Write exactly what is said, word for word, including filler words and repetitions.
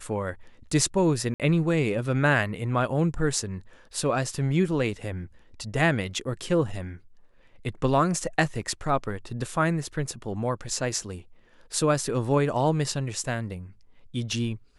for, dispose in any way of a man in my own person, so as to mutilate him, to damage or kill him. It belongs to ethics proper to define this principle more precisely, so as to avoid all misunderstanding, for example,